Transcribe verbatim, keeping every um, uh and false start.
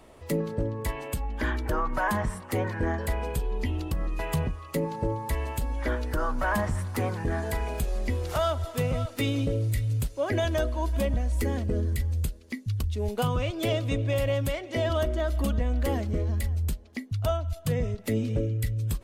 No bastina, no bastina. Oh baby, mbona nakupenda sana. Chunga wenye viperemende watakudanganya. Oh baby,